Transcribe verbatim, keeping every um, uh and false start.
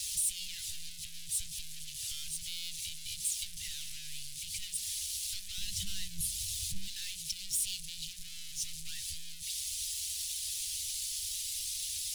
see your own doing something really positive, and it's empowering, because a lot of times when I do see visuals of my own